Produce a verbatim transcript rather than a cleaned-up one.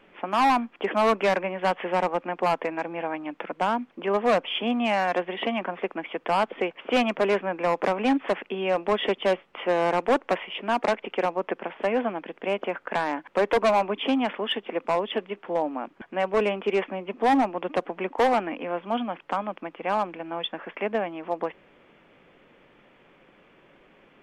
технологии организации заработной платы и нормирования труда, деловое общение, разрешение конфликтных ситуаций. Все они полезны для управленцев, и большая часть работ посвящена практике работы профсоюза на предприятиях края. По итогам обучения слушатели получат дипломы. Наиболее интересные дипломы будут опубликованы и, возможно, станут материалом для научных исследований в области